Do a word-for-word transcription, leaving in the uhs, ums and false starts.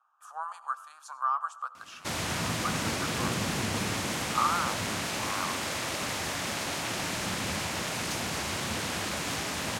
For me, we're thieves and robbers, but the sheep was the book. I am.